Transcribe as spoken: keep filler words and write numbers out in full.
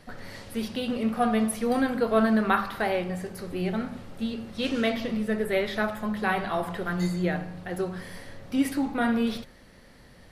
sich gegen in Konventionen geronnene Machtverhältnisse zu wehren, die jeden Menschen in dieser Gesellschaft von klein auf tyrannisieren. Also dies tut man nicht,